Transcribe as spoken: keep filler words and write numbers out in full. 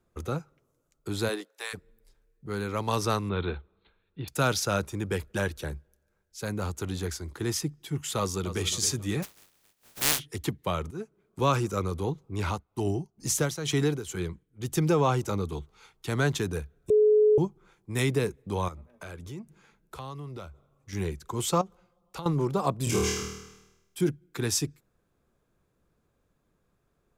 da özellikle böyle Ramazanları, iftar saatini beklerken, sen de hatırlayacaksın, klasik Türk sazları beşlisi diye bir ekip vardı. Vahit Anadol, Nihat Doğu. İstersen şeyleri de söyleyeyim. Ritimde Vahit Anadol, kemençede Doğu, neyde Doğan Ergin, kanunda Cüneyt Kosal, tanburda Abdi Coşkun. Türk klasik